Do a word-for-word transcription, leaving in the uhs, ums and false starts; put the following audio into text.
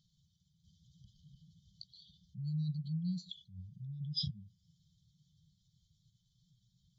Мне надо гимнастику для души.